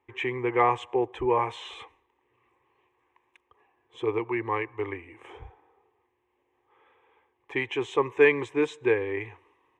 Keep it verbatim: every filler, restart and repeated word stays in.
preaching the gospel to us so that we might believe. Teach us some things this day